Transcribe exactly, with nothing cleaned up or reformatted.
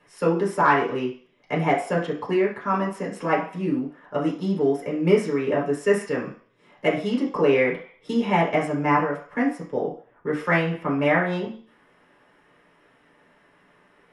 so decidedly and had such a clear common sense-like view of the evils and misery of the system that he declared he had, as a matter of principle, refrained from marrying